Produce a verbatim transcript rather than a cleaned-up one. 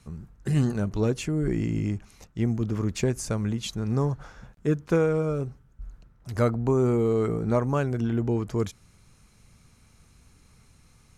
оплачиваю и им буду вручать сам лично. Но это как бы нормально для любого творчества.